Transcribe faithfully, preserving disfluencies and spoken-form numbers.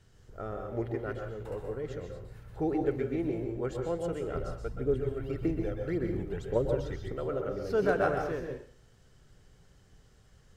uh, multinational corporations who in the beginning were sponsoring us, but because we were hitting them, they removed their sponsorship. So, nawala kami. So that was it.